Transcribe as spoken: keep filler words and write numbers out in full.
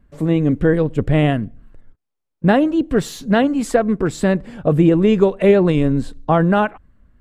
fleeing Imperial Japan. ninety percent, ninety-seven percent of the illegal aliens are not